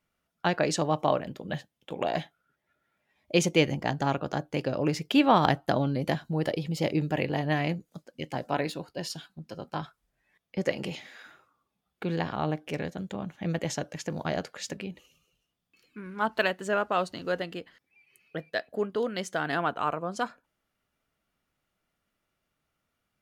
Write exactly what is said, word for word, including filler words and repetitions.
aika iso vapauden tunne tulee. Ei se tietenkään tarkoita, etteikö olisi kivaa, että on niitä muita ihmisiä ympärillä ja näin, tai parisuhteessa, mutta tota, jotenkin kyllä allekirjoitan tuon. En mä tiedä, saatteko te mun ajatuksesta kiinni. Mä ajattelen, että se vapaus niin kuin jotenkin, että kun tunnistaa ne omat arvonsa,